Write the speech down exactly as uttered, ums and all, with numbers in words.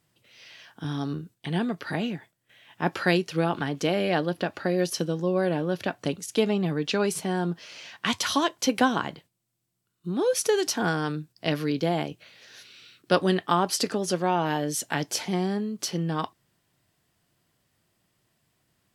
Um, and I'm a prayer. I pray throughout my day. I lift up prayers to the Lord. I lift up thanksgiving. I rejoice Him. I talk to God most of the time, every day. But when obstacles arise, I tend to not